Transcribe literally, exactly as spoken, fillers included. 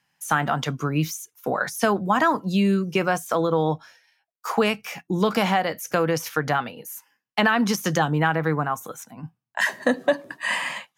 signed onto briefs for. So why don't you give us a little quick look ahead at SCOTUS for dummies? And I'm just a dummy, not everyone else listening.